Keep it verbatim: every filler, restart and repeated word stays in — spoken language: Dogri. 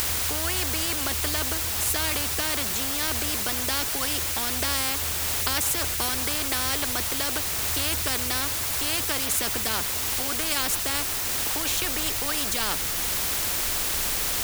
कोई भी मतलब साढ़े घर जियां भी बंदा कोई आंदा है, अस आंदे नाल मतलब केह् करना, केह् करी सकदा, ओह्दे आस्तै खुश बी होई जा।